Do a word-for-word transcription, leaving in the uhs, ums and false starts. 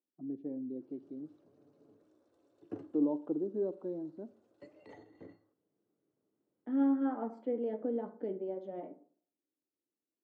हमेशा इंडिया के किंग्स। तो लॉक कर दे फिर आपका ये आंसर। हाँ हाँ, ऑस्ट्रेलिया को लॉक कर दिया जाए।